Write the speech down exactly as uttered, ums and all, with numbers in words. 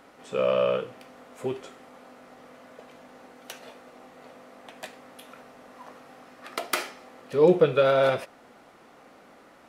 uh, food. To open the